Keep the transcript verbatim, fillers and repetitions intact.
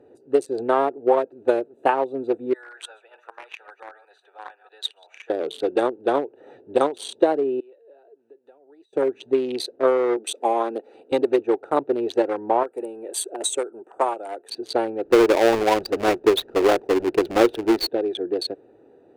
this is not what the thousands of years of information regarding this divine medicinal shows. So don't don't don't study, uh, don't research these herbs on individual companies that are marketing a, a certain products, saying that they're the only ones that make this correctly, because most of these studies are disinterested.